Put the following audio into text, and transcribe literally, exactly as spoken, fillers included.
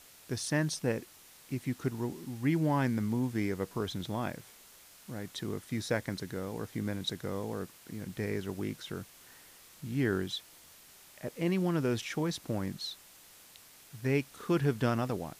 the sense that if you could re- rewind the movie of a person's life, right, to a few seconds ago or a few minutes ago or, you know, days or weeks or years, at any one of those choice points, they could have done otherwise.